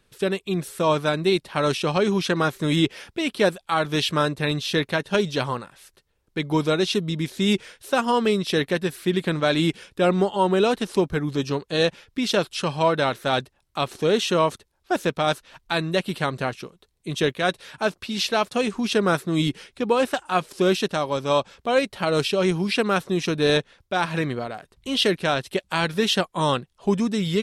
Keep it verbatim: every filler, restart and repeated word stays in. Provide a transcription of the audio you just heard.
این سازنده تراشه‌های هوش مصنوعی به یکی از ارزشمندترین شرکت‌های جهان است. به گزارش بی بی سی، سهام این شرکت سیلیکون ولی در معاملات صبح روز جمعه بیش از چهار درصد افزایش یافت و سپس اندکی کمتر شد. این شرکت از پیشرفت‌های هوش مصنوعی که باعث افزایش تقاضا برای تراشه‌های هوش مصنوعی شده بهره می‌برد. این شرکت که ارزش آن حدود یک